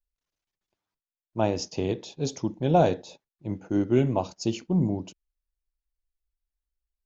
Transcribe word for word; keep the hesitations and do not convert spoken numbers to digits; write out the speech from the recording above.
Majestät, es tut mir leid, im Pöbel macht sich Unmut.